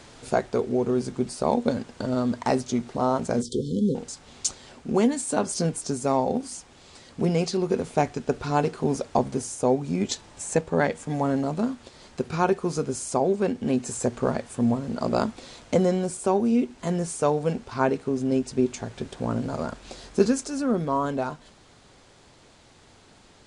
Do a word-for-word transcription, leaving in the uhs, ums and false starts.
the fact that water is a good solvent, um, as do plants, as do animals. When a substance dissolves, we need to look at the fact that the particles of the solute separate from one another. The particles of the solvent need to separate from one another, and then the solute and the solvent particles need to be attracted to one another. So just as a reminder,